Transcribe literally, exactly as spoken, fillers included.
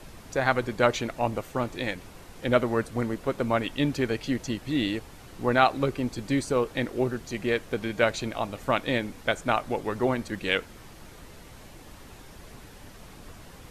to have a deduction on the front end. In other words, when we put the money into the Q T P, we're not looking to do so in order to get the deduction on the front end. That's not what we're going to get.